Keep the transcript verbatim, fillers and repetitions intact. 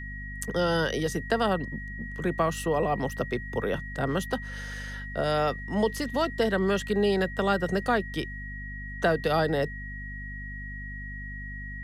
Öö, ja sitten vähän ripaussuolaa, mustapippuria, tämmöistä. Öö, mutta sitten voit tehdä myöskin niin, että laitat ne kaikki täyteaineet